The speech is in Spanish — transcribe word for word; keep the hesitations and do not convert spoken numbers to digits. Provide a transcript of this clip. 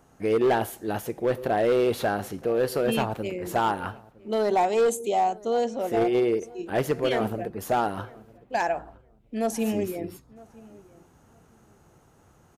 que él las, las secuestra a ellas y todo eso, sí, esa es bastante que, pesada. Lo de la bestia, todo eso. Sí, la, sí. ahí se pone bien, bastante claro. pesada. Claro, no, sí, muy sí, bien. Sí. No, sí, muy bien.